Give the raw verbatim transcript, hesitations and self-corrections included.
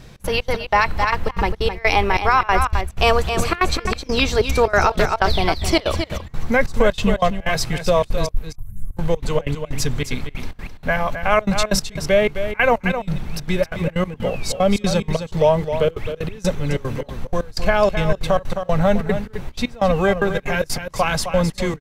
So usually back back with my gear and my rods, and with these hatches, you can usually store other stuff in it too. Next question you want to ask yourself is, how maneuverable do I need to be? Now, out in Chesapeake Bay, I don't need to be that maneuverable, so I'm using a much longer boat that isn't maneuverable. Whereas Callie in the Tartar one hundred, she's on a river that has some class one, two,